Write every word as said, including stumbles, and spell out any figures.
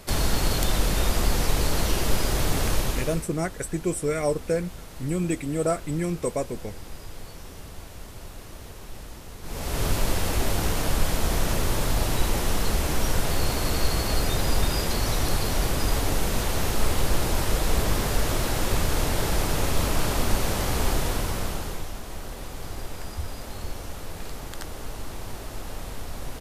Erantzunak ez dituzue aurten inondik inora inon topatuko.